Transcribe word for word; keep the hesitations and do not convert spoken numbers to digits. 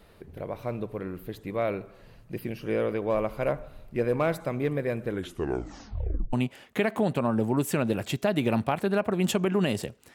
trabajando por el Festival de Cine Solidario de Guadalajara y además también mediante la instalazione che raccontano l'evoluzione della città e di gran parte della provincia bellunese.